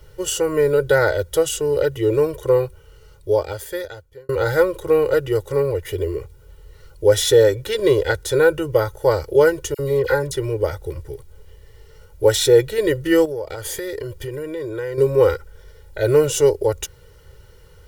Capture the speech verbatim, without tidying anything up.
Usome no da etoso aduonu nkron wo afe apem ahankron aduokron wotwe mu. Wo hye Gini atenadu baako a wantumi ante mu baako mpo. Wo hye Gini bio wo afe mpinu ne nnan no mu a eno nso wot